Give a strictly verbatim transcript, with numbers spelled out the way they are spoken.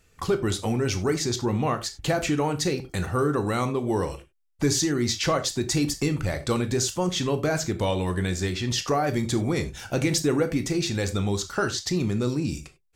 Clippers owner's racist remarks captured on tape and heard around the world. The series charts the tape's impact on a dysfunctional basketball organization striving to win against their reputation as the most cursed team in the league.